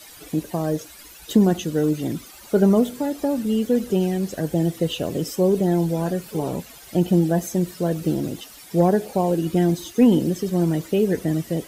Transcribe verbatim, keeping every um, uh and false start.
can cause too much erosion. For the most part, though, beaver dams are beneficial. They slow down water flow and can lessen flood damage. Water quality downstream, this is one of my favorite benefits,